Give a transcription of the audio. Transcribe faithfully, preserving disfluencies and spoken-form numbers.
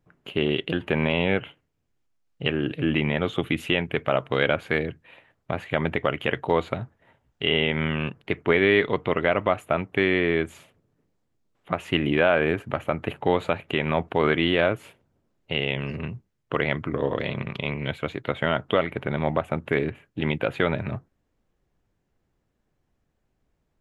que el tener el, el dinero suficiente para poder hacer básicamente cualquier cosa, em, te puede otorgar bastantes facilidades, bastantes cosas que no podrías, em, por ejemplo, en, en nuestra situación actual, que tenemos bastantes limitaciones, ¿no?